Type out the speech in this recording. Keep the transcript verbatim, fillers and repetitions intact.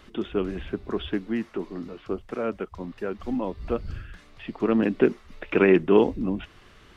Se avesse proseguito con la sua strada con Thiago Motta, sicuramente credo non